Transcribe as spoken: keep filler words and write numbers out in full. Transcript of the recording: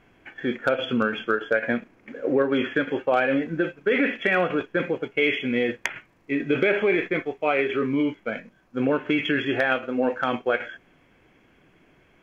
to customers for a second, where we've simplified. I mean, the biggest challenge with simplification is, is the best way to simplify is remove things. The more features you have, the more complex